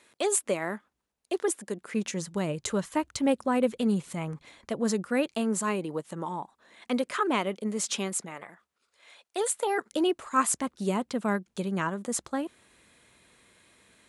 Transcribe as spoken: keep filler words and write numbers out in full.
Is there? It was the good creature's way to affect to make light of anything that was a great anxiety with them all, and to come at it in this chance manner. Is there any prospect yet of our getting out of this place?